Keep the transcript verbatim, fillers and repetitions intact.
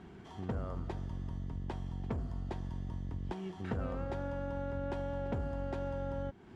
numb, numb.